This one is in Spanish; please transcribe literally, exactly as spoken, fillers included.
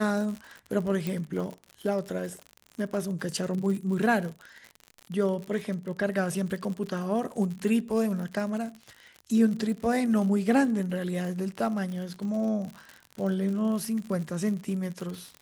dado, pero por ejemplo, la otra vez me pasó un cacharro muy, muy raro. Yo, por ejemplo, cargaba siempre computador, un trípode, una cámara y un trípode no muy grande, en realidad es del tamaño, es como, ponle unos cincuenta centímetros,